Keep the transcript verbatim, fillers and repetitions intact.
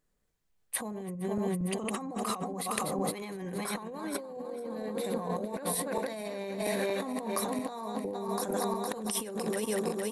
저는 저는 저도 한번 가보고 싶어요. 왜냐면 강원도는 제가 어렸을 때 한번 갔다 오고 가서 기억이 왜 여기 왜